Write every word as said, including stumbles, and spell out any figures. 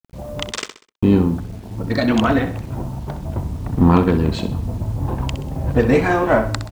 Te cayó mal, ¿eh? Mal que sí. ¿Te dejas ahora?